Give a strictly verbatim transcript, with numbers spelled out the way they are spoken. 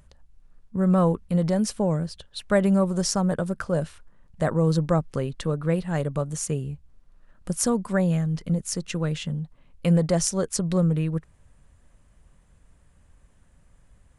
Remote, in a dense forest, spreading over the summit of a cliff that rose abruptly to a great height above the sea, but so grand in its situation, in the desolate sublimity which